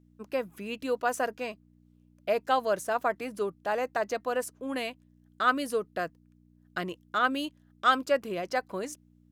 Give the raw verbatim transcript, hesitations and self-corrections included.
सामकें वीट येवपासारकें! एका वर्साफाटीं जोडटाले ताचेपरस उणें आमी जोडटात, आनी आमी आमच्या ध्येयाच्या खंयच